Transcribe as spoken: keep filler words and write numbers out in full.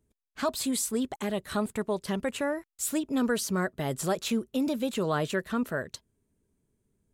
Helps you sleep at a comfortable temperature? Sleep Number smart beds let you individualize your comfort.